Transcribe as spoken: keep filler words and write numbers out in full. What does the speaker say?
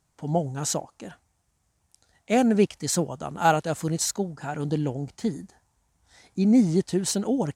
på många saker. En viktig sådan är att det har funnits skog här under lång tid. I nio tusen år